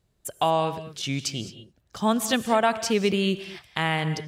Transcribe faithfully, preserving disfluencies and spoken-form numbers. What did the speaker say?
of duty. Constant productivity and